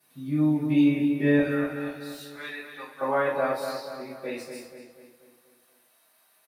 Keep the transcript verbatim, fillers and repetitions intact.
U B Bear is ready to provide us with paste.